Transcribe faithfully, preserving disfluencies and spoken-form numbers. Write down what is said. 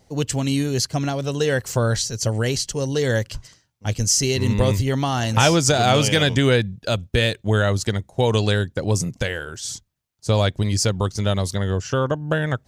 which one of you is coming out with a lyric first. It's a race to a lyric. I can see it in mm. both of your minds. I was uh, I was going to do a, a bit where I was going to quote a lyric that wasn't theirs. So, like, when you said Brooks and Dunn, I was going to go, sure to be in a